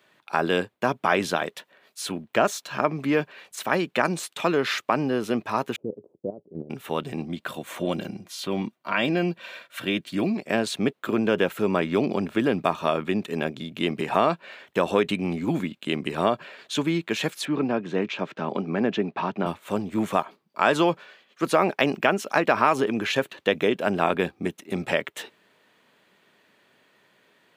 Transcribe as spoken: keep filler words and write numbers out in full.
alle dabei seid. Zu Gast haben wir zwei ganz tolle, spannende, sympathische ExpertInnen vor den Mikrofonen. Zum einen Fred Jung, er ist Mitgründer der Firma Jung und Willenbacher Windenergie GmbH, der heutigen Juvi GmbH, sowie geschäftsführender Gesellschafter und Managing Partner von Juva. Also, ich würde sagen, ein ganz alter Hase im Geschäft der Geldanlage mit Impact.